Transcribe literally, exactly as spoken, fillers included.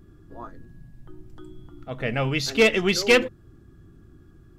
One. Okay, no, we skip. We skip.